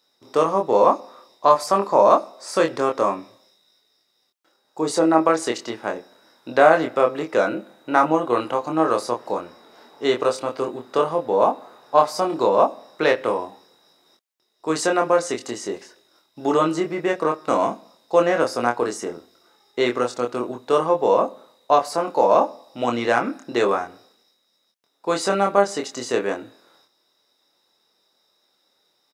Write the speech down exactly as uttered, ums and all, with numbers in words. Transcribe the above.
উত্তৰ হ'ব অপশ্যন খ চৈধ্যতম question number sixty-five the Republican নামৰ গ্ৰন্থখনৰ ৰচক কোন এই প্ৰশ্নটোৰ উত্তৰ হ'ব অপশ্যন গ প্লেটো কুৱেশ্যন নাম্বাৰ sixty-six বুৰঞ্জী বিবেক ৰত্ন কোনে ৰচনা কৰিছিল এই প্ৰশ্নটোৰ উত্তৰ হ'ব অপশ্যন ক Maniram Dewan question number sixty-seven